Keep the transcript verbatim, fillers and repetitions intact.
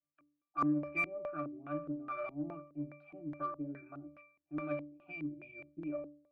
On a scale from one to not almost intense or very much, how much pain do you feel?